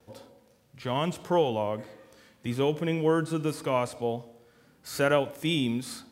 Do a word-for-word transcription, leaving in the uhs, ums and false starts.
John's prologue, these opening words of this gospel, set out themes